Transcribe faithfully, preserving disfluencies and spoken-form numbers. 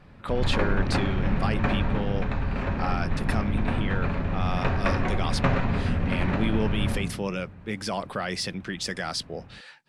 culture to invite people uh, to come and hear uh, uh, the gospel. And we will be faithful to exalt Christ and preach the gospel.